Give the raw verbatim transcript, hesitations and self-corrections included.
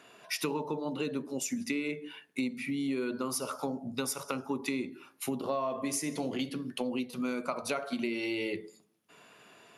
je te recommanderais de consulter. Et puis, euh, d'un, certain, d'un certain côté, il faudra baisser ton rythme. Ton rythme cardiaque, il est,